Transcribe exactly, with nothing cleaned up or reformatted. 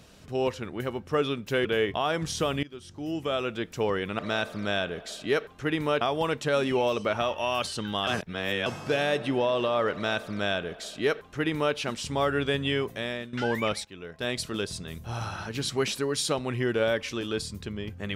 Important. We have a presentation today. I'm Sunny, the school valedictorian in mathematics. Yep, pretty much. I want to tell you all about how awesome I am, how bad you all are at mathematics. Yep, pretty much. I'm smarter than you and more muscular. Thanks for listening. I just wish there was someone here to actually listen to me. Anyway.